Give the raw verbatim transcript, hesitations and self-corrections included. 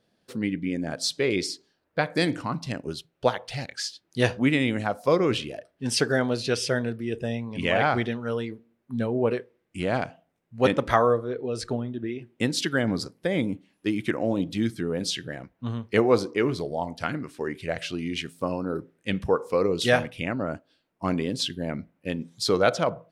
For me to be in that space, back then content was black text. Yeah. We didn't even have photos yet. Instagram was just starting to be a thing. And yeah. like we didn't really know what it, yeah, what and the power of it was going to be. Instagram was a thing that you could only do through Instagram. Mm-hmm. It was, it was a long time before you could actually use your phone or import photos yeah. from a camera onto Instagram. And so that's how